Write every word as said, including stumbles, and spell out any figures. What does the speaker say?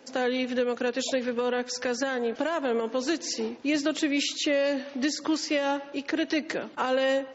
Zostali w demokratycznych wyborach wskazani. Prawem opozycji jest oczywiście dyskusja i krytyka, ale